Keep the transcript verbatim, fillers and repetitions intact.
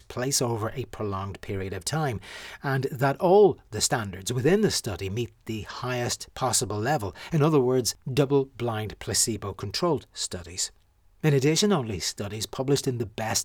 place over a prolonged period of time, and that all the standards within the study meet the highest possible level, in other words, double-blind placebo-controlled studies. In addition, only studies published in the best